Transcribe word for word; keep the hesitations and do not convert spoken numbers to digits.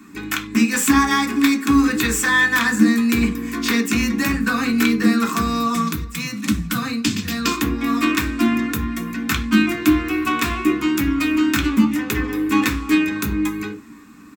دیگه سرک میکوچه سر نزنی چه تی دل دوینی دل خواه